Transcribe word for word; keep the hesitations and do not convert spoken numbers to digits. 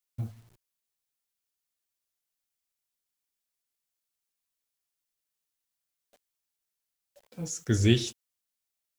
Das Gesicht